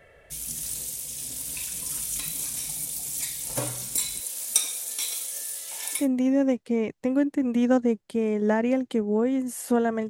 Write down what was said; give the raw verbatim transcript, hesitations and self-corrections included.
Entendido de que, tengo entendido de que el área al que voy es solamente